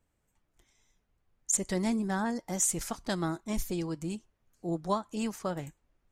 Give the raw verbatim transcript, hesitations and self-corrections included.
C'est un animal assez fortement inféodé aux bois et aux forêts.